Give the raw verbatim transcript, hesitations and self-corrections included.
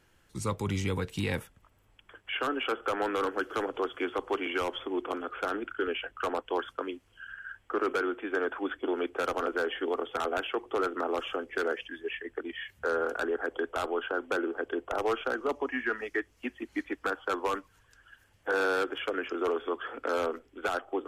Zaporizsja vagy Kijev? Sajnos azt kell mondanom, hogy Kramatorszk és Zaporizsja abszolút annak számít, különösen Kramatorszk, ami körülbelül tizenöt-húsz kilométerre van az első orosz állásoktól, ez már lassan csöves tüzérséggel is uh, elérhető távolság, belülhető távolság. Zaporizsja még egy picit-picit messzebb van, uh, de sajnos az oroszok uh, zárkóz,